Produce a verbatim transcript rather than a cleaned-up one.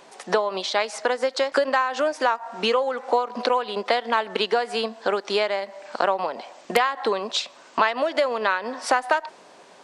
două mii șaisprezece, când a ajuns la Biroul Control Intern al Brigăzii Rutiere Române. De atunci, mai mult de un an, s-a stat